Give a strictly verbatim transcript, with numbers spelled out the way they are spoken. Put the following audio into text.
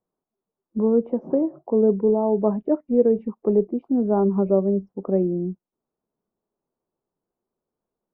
Були часи, коли була у багатьох віруючих політична заангажованість в Україні.